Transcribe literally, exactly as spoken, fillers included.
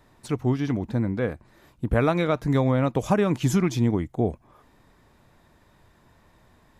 보여주지 못했는데 이 벨랑게 같은 경우에는 또 화려한 기술을 지니고 있고